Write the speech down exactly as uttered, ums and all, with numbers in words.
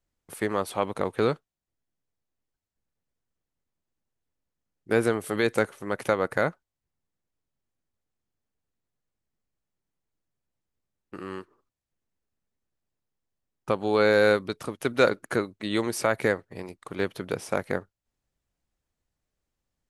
في مع اصحابك او كده؟ لازم في بيتك في مكتبك، ها؟ مم. طب وبتبدأ يوم الساعة كام؟ يعني الكلية بتبدأ الساعة كام؟